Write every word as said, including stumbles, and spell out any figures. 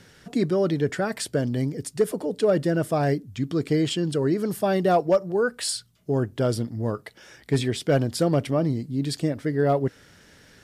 The ability to track spending, it's difficult to identify duplications or even find out what works or doesn't work because you're spending so much money, you just can't figure out what.